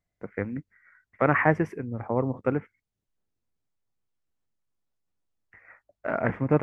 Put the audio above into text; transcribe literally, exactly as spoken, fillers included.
انت فاهمني؟ فانا حاسس ان الحوار مختلف. آه، ألفين وتلاتة